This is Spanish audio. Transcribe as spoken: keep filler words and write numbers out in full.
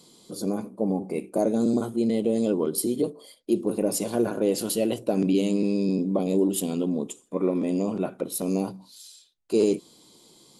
Personas como que cargan más dinero en el bolsillo y pues gracias a las redes sociales también van evolucionando mucho. Por lo menos las personas que